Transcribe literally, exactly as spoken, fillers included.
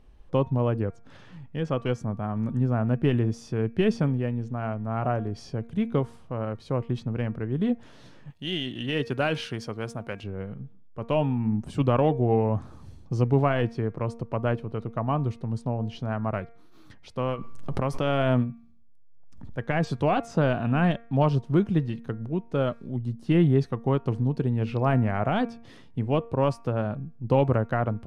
тот молодец. И, соответственно, там, не знаю, напелись песен, я не знаю, наорались криков, все отлично время провели. И едете дальше, и, соответственно, опять же, потом всю дорогу забываете просто подать вот эту команду, что мы снова начинаем орать. Что просто такая ситуация, она может выглядеть, как будто у детей есть какое-то внутреннее желание орать, и вот просто добрая Карен